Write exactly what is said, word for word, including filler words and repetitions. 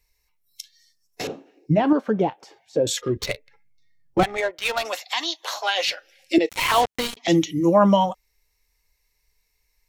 Never forget, says Screwtape, when we are dealing with any pleasure in its healthy and normal